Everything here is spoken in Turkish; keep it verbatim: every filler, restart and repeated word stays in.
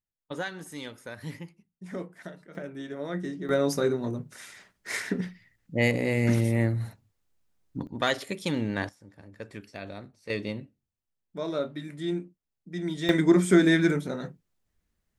Ozan mısın yoksa? Yok kanka ben değilim ama keşke ben olsaydım adam. Ee, Başka kim dinlersin kanka Türklerden sevdiğin? Valla bildiğin bilmeyeceğin bir grup söyleyebilirim sana.